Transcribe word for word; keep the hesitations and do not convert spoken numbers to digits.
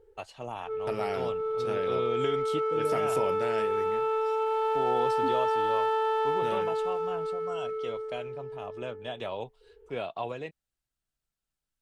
ตัดฉลาดเนาะคุณฉลาดต้นเออเอใช่ครับอลืมคิดไปเลยสั่งเลยอ่ะสอนได้อะไรเงี้ยโอ้สุดยอดสุดยอดโอ้คุณใช่ต้นมาชอบมากชอบมากเกี่ยวกับการคำถามอะไรแบบเนี้ยเดี๋ยวเผื่อเอาไว้เล่น